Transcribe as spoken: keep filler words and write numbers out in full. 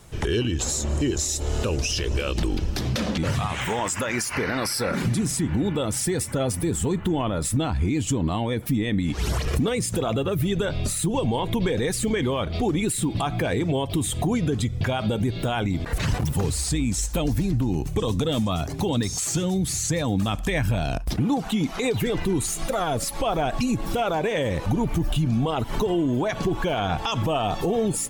Eles estão chegando. A Voz da Esperança, de segunda a sexta às dezoito horas, na Regional F M. Na Estrada da Vida, sua moto merece o melhor. Por isso, a K E Motos cuida de cada detalhe. Você está ouvindo programa Conexão Céu na Terra. Luque Eventos traz para Itararé, grupo que marcou época. Aba Ons